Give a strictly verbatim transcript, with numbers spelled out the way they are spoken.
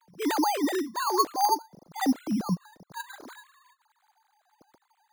in a way that is powerful and sealed.